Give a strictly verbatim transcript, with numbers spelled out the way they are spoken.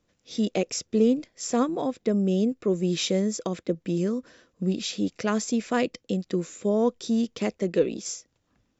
He explained some of the main provisions of the bill which he classified into four key categories